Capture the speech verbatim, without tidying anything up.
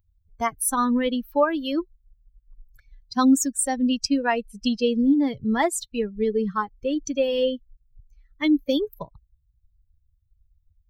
that song ready for you. Tongsuk seventy-two writes, D J Lena, it must be a really hot day today. I'm thankful.